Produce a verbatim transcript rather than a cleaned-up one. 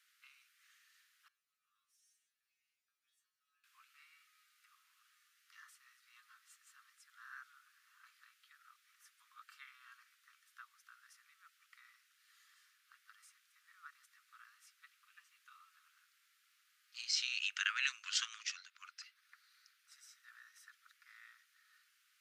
Y sí, y para mí lo impulsó mucho el deporte. Sí, sí, debe de ser, porque